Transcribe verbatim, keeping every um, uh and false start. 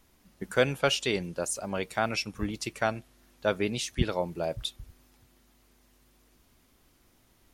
Wir können verstehen, dass amerikanischen Politikern da wenig Spielraum bleibt.